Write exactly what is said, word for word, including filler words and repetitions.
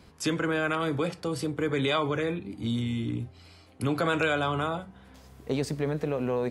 Siempre me he ganado mi puesto, siempre he peleado por él y nunca me han regalado nada. Ellos simplemente lo, lo